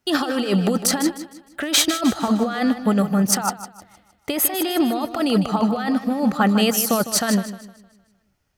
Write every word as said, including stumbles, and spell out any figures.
तिनीहरूले बुझ्छन् कृष्ण भगवान हुनुहुन्छ, त्यसैले म पनि भगवान हुँ भन्ने सोच्छन्।